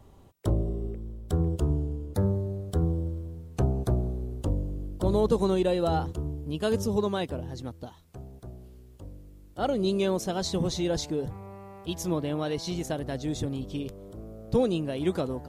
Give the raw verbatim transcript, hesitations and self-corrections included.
この男の依頼はにかげつほど前から始まった。ある人間を探してほしいらしく、いつも電話で指示された住所に行き、当人がいるかどうか